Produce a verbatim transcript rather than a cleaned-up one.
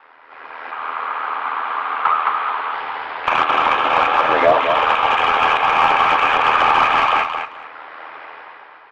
There we go.